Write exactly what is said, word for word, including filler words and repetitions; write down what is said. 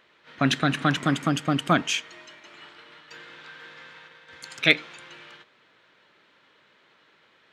Punch, punch, punch, punch, punch, punch, punch. Okay.